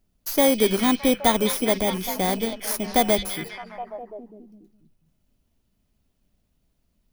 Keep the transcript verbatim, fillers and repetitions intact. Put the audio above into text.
Seuils de grimper par-dessus la palissade sont abattus.